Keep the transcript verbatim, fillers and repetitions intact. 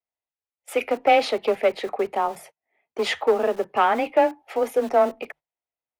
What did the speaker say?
Secapescha ch'jeu fetscha quitaus, discurrer da panica fuss denton